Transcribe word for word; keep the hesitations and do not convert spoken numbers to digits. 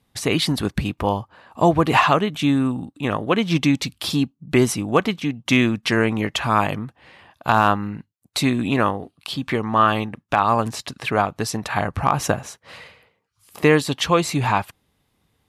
conversations with people. Oh, what, how did you, you know, what did you do to keep busy? What did you do during your time, um, to, you know, keep your mind balanced throughout this entire process? There's a choice you have.